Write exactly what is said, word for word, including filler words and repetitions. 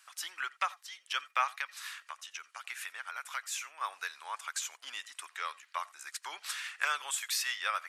Le Party Jump Park. Party Jump Park éphémère à l'attraction à Andelnois, attraction inédite au cœur du parc des expos. Et un grand succès hier avec